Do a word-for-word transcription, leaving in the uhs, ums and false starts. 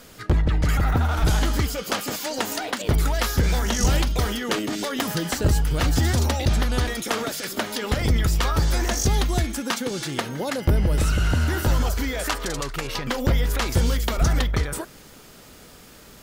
Your pizza box is full of frightening questions. Are you late? Are you, are you Princess Quest? Internet interested speculating your spot. And had sold blame to the trilogy, and one of them was your phone must be at sister location. No way it's facing leaks, but I make it a